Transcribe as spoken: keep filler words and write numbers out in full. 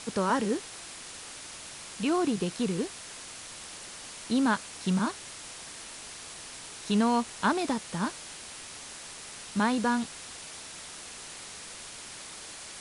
ことある？料理できる？今、暇？昨日、雨だった？毎晩。